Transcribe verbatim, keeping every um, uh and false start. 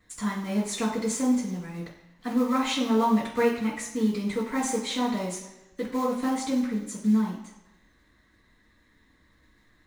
This time they had struck a descent in the road, and were rushing along at breakneck speed into oppressive shadows that bore the first imprints of night.